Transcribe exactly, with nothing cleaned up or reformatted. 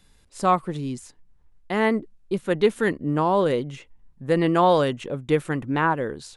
Socrates. And if a different knowledge, then a knowledge of different matters.